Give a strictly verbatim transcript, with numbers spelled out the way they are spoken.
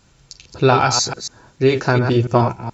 Plus, they can be found